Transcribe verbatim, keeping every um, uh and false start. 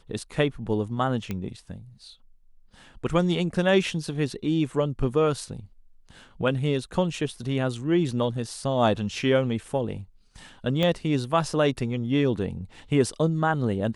is capable of managing these things. But when the inclinations of his Eve run perversely, when he is conscious that he has reason on his side and she only folly, and yet he is vacillating and yielding, he is unmanly and